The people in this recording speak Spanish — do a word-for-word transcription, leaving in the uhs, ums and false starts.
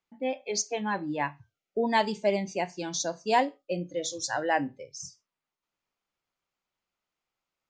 es que no había una diferenciación social entre sus hablantes.